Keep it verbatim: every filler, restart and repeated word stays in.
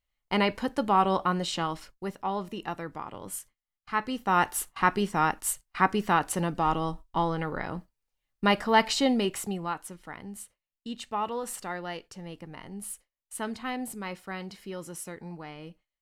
and I put the bottle on the shelf with all of the other bottles. Happy thoughts, happy thoughts, happy thoughts in a bottle, all in a row. My collection makes me lots of friends. Each bottle a starlight to make amends. Sometimes my friend feels a certain way.